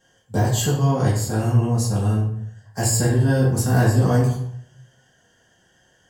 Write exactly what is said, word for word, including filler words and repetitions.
بچه‌ها اکثرا حالا مثلا از طریق مثلا از یه آهنگ